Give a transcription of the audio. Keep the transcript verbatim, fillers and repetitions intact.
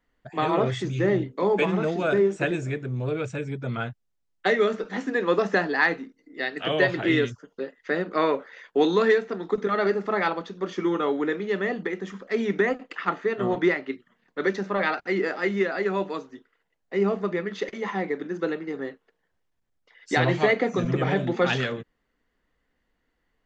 ما حلو، اعرفش بس ازاي، اه ما بيبان ان اعرفش ازاي هو يا اسطى سلس كده. جدا، الموضوع بيبقى سلس جدا معاه. ايوه يا اسطى، تحس ان الموضوع سهل عادي، يعني انت اه بتعمل ايه يا حقيقي. اسطى؟ فا- فاهم؟ اه. والله يا اسطى من كتر ما انا بقيت اتفرج على ماتشات برشلونه ولامين يامال، بقيت اشوف اي باك حرفيا هو اه بيعجن. ما بقتش اتفرج على اي اي اي هاف قصدي. اي هاف ما بيعملش اي حاجه بالنسبه لامين يامال. يعني الصراحه ساكا كنت لامين بحبه يامال عالي فشخ. قوي.